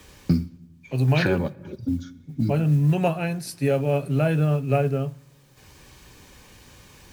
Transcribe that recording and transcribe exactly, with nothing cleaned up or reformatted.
Also meine, meine Nummer eins, die aber leider, leider